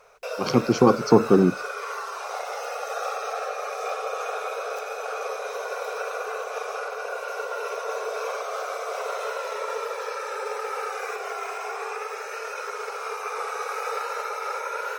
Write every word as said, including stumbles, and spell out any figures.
ما خدتش وقت تفكر انت.